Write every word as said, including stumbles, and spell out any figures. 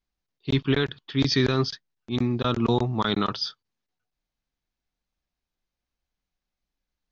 He played three seasons in the lower minors.